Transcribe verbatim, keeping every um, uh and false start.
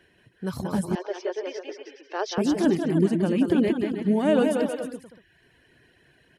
נכון. אז נהיה תעשיית הדיסקים. ואז האינטרנט, המוזיקה לאינטרנט, כמו אלו,